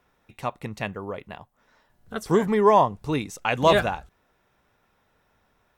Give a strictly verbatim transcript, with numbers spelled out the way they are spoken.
Cup contender right now. That's Prove fair. me wrong, please. I'd love yeah. that.